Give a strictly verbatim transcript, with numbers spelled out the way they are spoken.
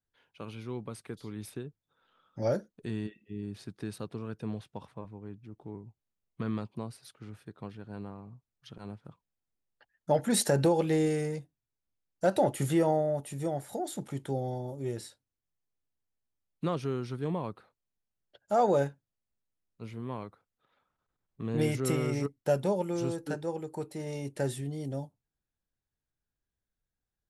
Genre, j'ai joué au basket au lycée Ouais. et, et c'était, ça a toujours été mon sport favori. Du coup, même maintenant, c'est ce que je fais quand j'ai rien à, j'ai rien à faire. En plus, t'adores les... Attends, tu vis en, tu vis en France ou plutôt en U S? Non, je, je vis au Maroc. Ah ouais. Je vis au Maroc. Mais Mais je, je, t'es, t'adores je le, sais. t'adores le côté États-Unis, non?